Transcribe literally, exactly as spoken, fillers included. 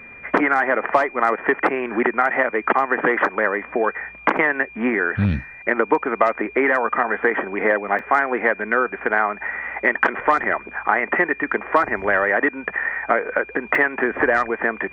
He and I had a fight when I was fifteen. We did not have a conversation, Larry, for ten years. Mm. And the book is about the eight-hour conversation we had when I finally had the nerve to sit down and confront him. I intended to confront him, Larry. I didn't uh, intend to sit down with him to